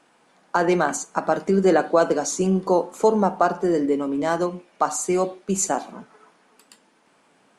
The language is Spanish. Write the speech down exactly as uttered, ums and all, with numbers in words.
Además, a partir de la cuadra cinco forma parte del denominado Paseo Pizarro.